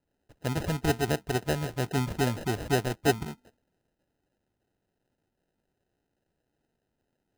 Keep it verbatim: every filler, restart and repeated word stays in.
També s'han proposat programes de conscienciació del públic.